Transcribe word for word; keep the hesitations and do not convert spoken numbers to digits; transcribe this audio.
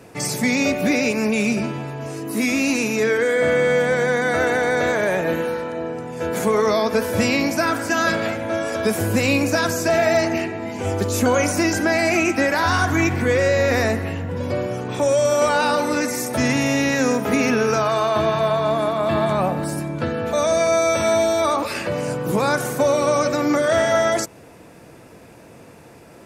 Feet beneath the earth, for all the things I've done, the things I've said, the choices made that I regret. Oh, I would still be lost. Oh, but for the mercy